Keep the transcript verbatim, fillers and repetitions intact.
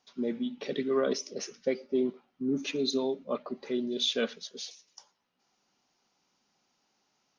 may be categorized as affecting mucosal or cutaneous surfaces.